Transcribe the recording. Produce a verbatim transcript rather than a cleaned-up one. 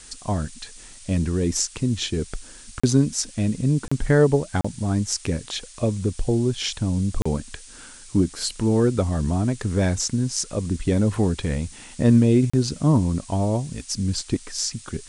art, and race kinship presents an incomparable outline sketch of the Polish tone poet, who explored the harmonic vastness of the pianoforte and made his own all its mystic secrets.